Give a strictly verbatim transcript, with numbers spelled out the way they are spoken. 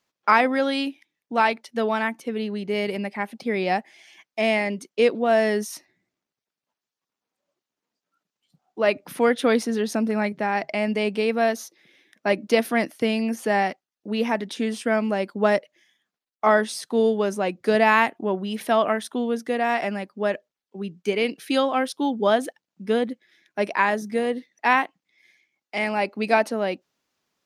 I really liked the one activity we did in the cafeteria, and it was like four choices or something like that, and they gave us like different things that we had to choose from, like what our school was like good at, what we felt our school was good at, and like what we didn't feel our school was good, like as good at. And like we got to like